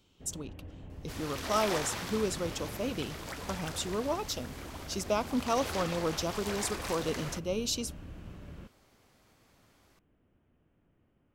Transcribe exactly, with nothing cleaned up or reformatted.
next week. If your reply was, "Who is Rachel Faby?" perhaps you were watching. She's back from California where Jeopardy is recorded, and today she's